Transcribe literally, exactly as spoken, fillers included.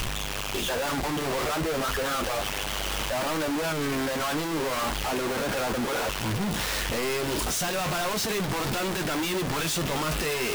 y sacar un punto importante, más que nada para agarrar un envío menos anímico a, a lo que resta de la temporada. Uh-huh. eh, Salva, para vos era importante también, y por eso tomaste